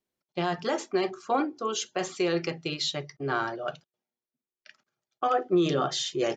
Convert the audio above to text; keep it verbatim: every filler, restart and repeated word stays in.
Tehát lesznek fontos beszélgetések nálad. A nyilas jegy.